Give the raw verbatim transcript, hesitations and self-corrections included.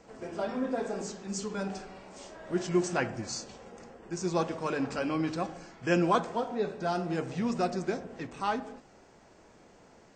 The clinometer is an instrument which looks like this. This is what you call a clinometer. Then what, what we have done, we have used, that is the, a pipe